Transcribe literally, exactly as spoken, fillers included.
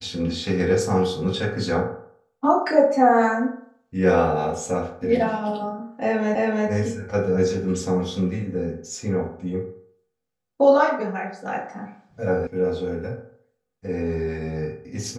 Şimdi şehre Samsun'u çakacağım. Hakikaten. Ya saf değil mi? Ya evet evet Neyse git. hadi acıdım, Samsun değil de Sinop diyeyim. Kolay bir harf zaten. Evet, biraz öyle. Ee, ismi